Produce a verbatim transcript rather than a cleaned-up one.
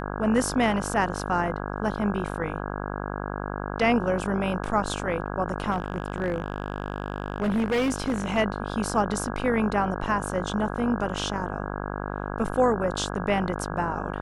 When this man is satisfied, let him be free." Danglars remained prostrate while the Count withdrew. When he raised his head, he saw disappearing down the passage nothing but a shadow, before which the bandits bowed.